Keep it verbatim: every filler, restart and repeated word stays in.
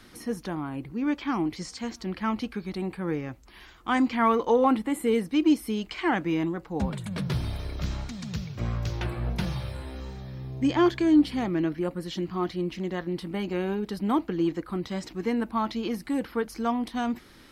has died. We recount his Test and county cricketing career. I'm Carol Orr and this is B B C Caribbean Report. The outgoing chairman of the opposition party in Trinidad and Tobago does not believe the contest within the party is good for its long-term